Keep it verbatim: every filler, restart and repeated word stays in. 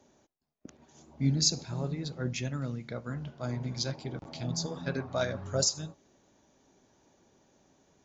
Municipalities are generally governed by an executive council headed by a president.